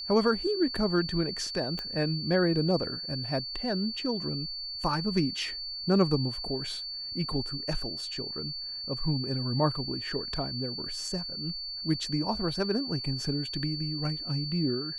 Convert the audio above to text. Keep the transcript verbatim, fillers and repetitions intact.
However, he recovered to an extent and married another, and had ten children, five of each, none of them, of course, equal to Ethel's children, of whom in a remarkably short time there were seven, which the authoress evidently considers to be the right idea.